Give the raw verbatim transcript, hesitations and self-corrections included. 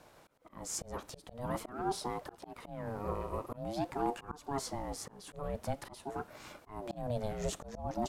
Ces artistes ont des références quand on écrit euh, en musique, en l'occurrence, moi, ça, ça a souvent été, très souvent, euh, Billie Holiday. Jusqu'au jour où je me